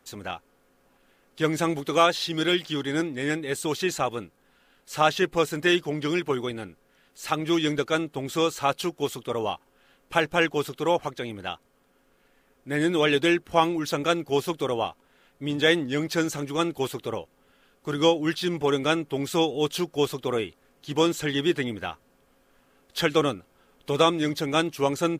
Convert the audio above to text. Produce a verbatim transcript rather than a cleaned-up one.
있습니다. 경상북도가 심혈을 기울이는 내년 에스오씨 사업은 사십 퍼센트의 공정을 보이고 있는 상주 영덕간 동서 사축 고속도로와 팔십팔 고속도로 확장입니다. 내년 완료될 포항 울산 간 고속도로와 민자인 영천 상주 간 고속도로, 그리고 울진 보령 간 동서 오축 고속도로의 기본 설계비 등입니다. 철도는 도담 영천 간 중앙선